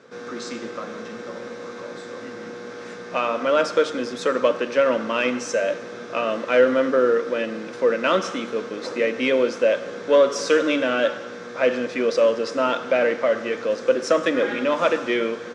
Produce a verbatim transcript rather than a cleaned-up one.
preceded by engine development work also. Mm-hmm. uh, my last question is sort of about the general mindset. Um, I remember when Ford announced the EcoBoost, the idea was that, well, it's certainly not hydrogen fuel cells, it's not battery-powered vehicles, but it's something that we know how to do.